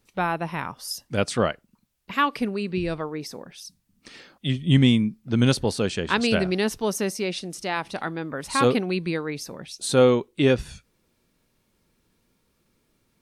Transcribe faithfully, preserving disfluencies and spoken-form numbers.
by the House. That's right. How can we be of a resource? You, you mean the municipal association I mean staff. The municipal association staff to our members. How so, can we be a resource? So if